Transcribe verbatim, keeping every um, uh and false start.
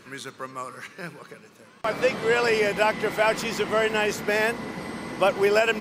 He's a promoter. What can I tell you? I think really uh, Doctor Fauci's a very nice man, but we let him